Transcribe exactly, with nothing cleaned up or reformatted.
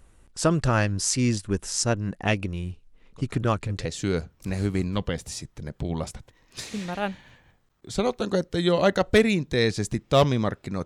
Sometimes seized with sudden agony, he could not contain. He syö ne hyvin nopeasti sitten ne puulastat. Ymmärrän. Sanotaanko, että jo aika perinteisesti tammimarkkinoita